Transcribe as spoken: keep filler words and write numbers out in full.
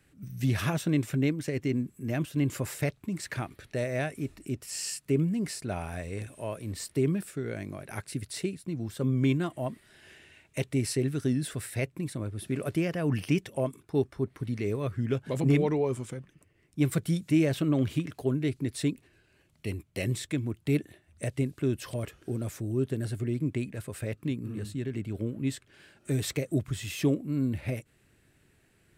Vi har sådan en fornemmelse af, at det er nærmest sådan en forfatningskamp. Der er et, et stemningsleje og en stemmeføring og et aktivitetsniveau, som minder om, at det er selve rigets forfatning, som er på spil. Og det er der jo lidt om på, på, på de lavere hylder. Hvorfor bruger Nem- du ordet forfatning? Jamen, fordi det er sådan nogle helt grundlæggende ting. Den danske model, er den blevet trådt under fod. Den er selvfølgelig ikke en del af forfatningen. Mm. Jeg siger det lidt ironisk. Øh, skal oppositionen have